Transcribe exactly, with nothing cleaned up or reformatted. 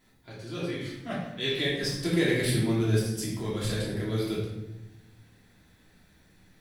Hát ez az is. Egyébként ez tök érdekes, hogy mondod ezt a cikkolvasást, nekem az jutott